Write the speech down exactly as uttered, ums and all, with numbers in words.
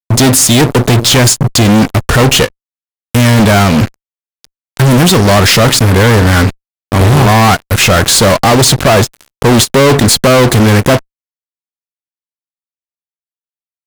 did see it, but they just didn't approach it. And, um, I mean, there's a lot of sharks in that area, man. A mm-hmm. lot of sharks. So I was surprised. But we spoke and spoke, and then it got